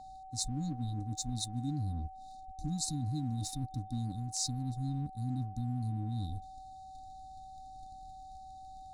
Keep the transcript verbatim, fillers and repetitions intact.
a small band which was within him, placed on him the effect of being outside of him and of bearing him away.